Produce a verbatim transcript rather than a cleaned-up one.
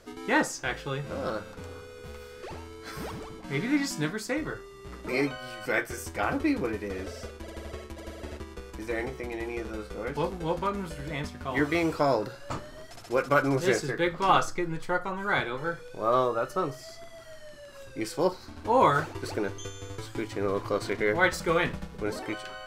Yes, actually. Huh. Maybe they just never save her. Maybe that's gotta be what it is. Is there anything in any of those doors? What, what button was answer called? You're being called. What button was this answer? This is Big Boss. Get in the truck on the right. Over. Well, that sounds useful. Or... Just gonna scooch in a little closer here. Or I just go in. I'm gonna scooch...